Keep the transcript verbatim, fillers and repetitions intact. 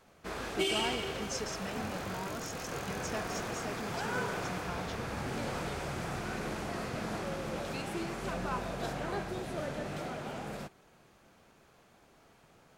The diet consists mainly of mollusks, insects, sediment materials, and algae.